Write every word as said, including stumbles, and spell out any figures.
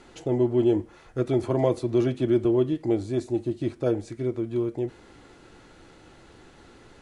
Мы будем эту информацию до жителей доводить, мы здесь никаких тайм секретов делать не будем.